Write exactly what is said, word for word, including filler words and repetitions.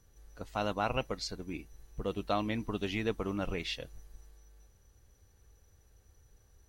Que fa de barra per servir, però totalment protegida per una reixa.